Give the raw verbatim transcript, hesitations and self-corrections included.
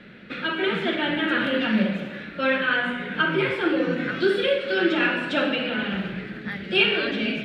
आपल्या सर्वांना माहीत आहे, पण आज आपल्या समोर दुसरे दोन जॅक्स जम्पिंग करणार आहेत. ते म्हणजे